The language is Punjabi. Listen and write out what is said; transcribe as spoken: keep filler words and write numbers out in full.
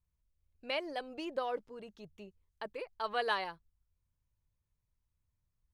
ਮੈਂ ਲੰਬੀ ਦੌੜ ਪੂਰੀ ਕੀਤੀ ਅਤੇ ਅੱਵਲ ਆਇਆ।